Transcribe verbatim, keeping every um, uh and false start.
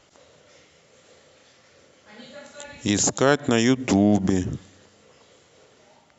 искать на ютубе